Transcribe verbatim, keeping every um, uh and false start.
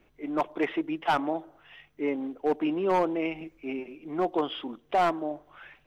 eh, nos precipitamos en opiniones, eh, no consultamos,